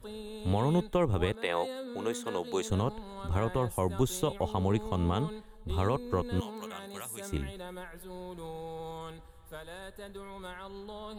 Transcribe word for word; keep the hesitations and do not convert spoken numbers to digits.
মৰণোত্তৰভাৱে তেওঁক ঊনৈছশ নব্বৈ চনত ভাৰতৰ সৰ্বোচ্চ অসামৰিক সন্মান ভাৰত ৰত্ন প্ৰদান কৰা হৈছিল।